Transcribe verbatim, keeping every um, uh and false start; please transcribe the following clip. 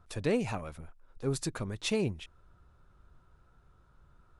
Today, however, there was to come a change.